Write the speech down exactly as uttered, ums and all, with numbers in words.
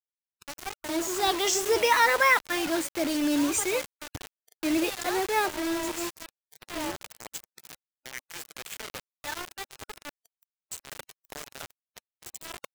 Ben size arkadaşlar bir araba yapmayı göstereyim en iyisi. Yani bir araba yapmamız.